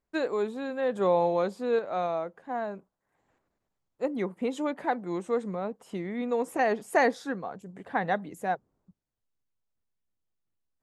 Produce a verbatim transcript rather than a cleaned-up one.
是我是那种我是呃看，哎，你平时会看比如说什么体育运动赛赛事吗？就比看人家比赛。